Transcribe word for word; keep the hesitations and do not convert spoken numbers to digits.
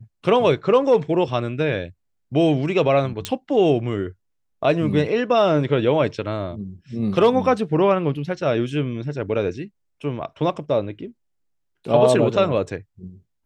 그런 거 그런 거 보러 가는데 뭐 우리가 말하는 뭐 음, 첩보물 아니면 그냥 음, 일반 그런 영화 있잖아. 음, 음, 그런 음. 것까지 보러 가는 건 좀 살짝 요즘 살짝 뭐라 해야 되지? 좀 돈 아깝다는 느낌? 아, 값어치를 못 하는 것 맞아. 같아. 음.